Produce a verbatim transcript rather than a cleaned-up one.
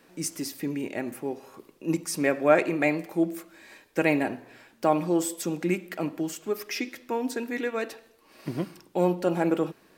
ist das für mich einfach nichts mehr war in meinem Kopf drinnen. Dann hast du zum Glück einen Postwurf geschickt bei uns in Willewald. Mhm. Und dann haben wir da